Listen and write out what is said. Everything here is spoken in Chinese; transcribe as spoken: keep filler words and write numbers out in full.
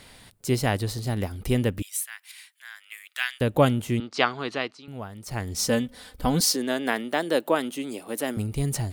接下来就剩下两天的比赛，那女单的冠军将会在今晚产生，同时呢男单的冠军也会在明天产生。